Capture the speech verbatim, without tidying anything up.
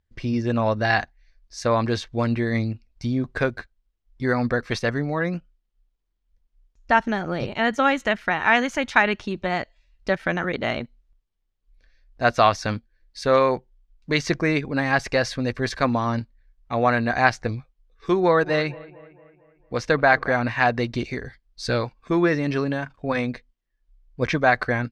peas and all that. So I'm just wondering, do you cook your own breakfast every morning? Definitely. And it's always different. Or at least I try to keep it different every day. That's awesome. So basically, when I ask guests when they first come on, I want to ask them, who are they? What's their background? How'd they get here? So who is Angelina Huang? What's your background?